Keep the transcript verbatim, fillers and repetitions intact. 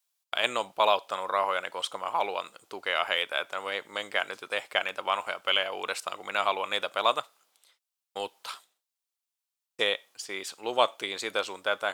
En ole palauttanut rahojani, koska mä haluan tukea heitä, että menkää nyt ja tehkää niitä vanhoja pelejä uudestaan, kun minä haluan niitä pelata. Mutta se siis luvattiin sitä sun tätä,